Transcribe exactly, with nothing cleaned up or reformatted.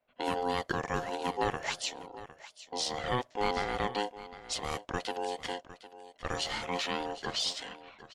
Miluje korohy morožců, zahotné národy své protivníky rozhrožují kostě.